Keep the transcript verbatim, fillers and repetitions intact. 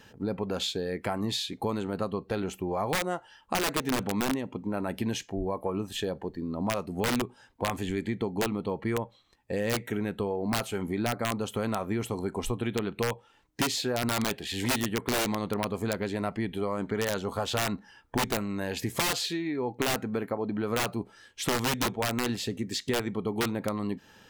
βλέποντας ε, κανείς εικόνες μετά το τέλος του αγώνα, αλλά και την επομένη από την ανακοίνωση που ακολούθησε από την ομάδα του Βόλου, που αμφισβητεί τον γκολ με το οποίο ε, έκρινε το μάτσο Εμβιλά, κάνοντας το ένα δύο στο ογδοηκοστό τρίτο λεπτό της αναμέτρησης. Βγήκε και ο Κλέιμαν, ο τερματοφύλακας, για να πει ότι το επηρέαζε ο Χασάν που ήταν στη φάση. Ο Κλάτεμπεργκ από την πλευρά του, στο βίντεο που ανέλησε εκεί τη σκέδη που τον γκολ είναι κανονικό,